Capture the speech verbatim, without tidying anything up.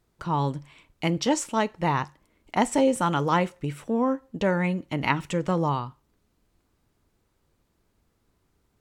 called And Just Like That, Essays on a Life Before, During, and After the Law.